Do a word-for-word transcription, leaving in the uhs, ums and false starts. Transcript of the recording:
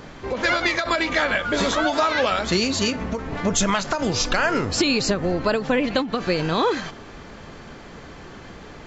La teva amiga americana, vés a saludar-la. Sí, sí, potser m'està buscant. Sí, segur, per oferir-te un paper, no?